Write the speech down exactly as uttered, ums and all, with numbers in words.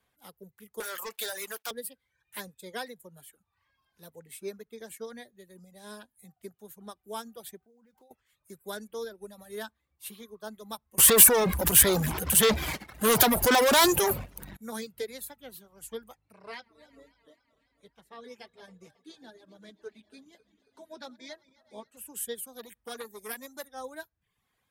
a cumplir con el rol que la ley no establece, a entregar la información. La Policía de Investigaciones determinará en tiempo y forma cuándo hace público y cuándo de alguna manera sigue ejecutando más procesos o procedimientos. Entonces, nosotros estamos colaborando, nos interesa que se resuelva rápidamente esta fábrica clandestina de armamento en Iquique, como también otros sucesos delictuales de gran envergadura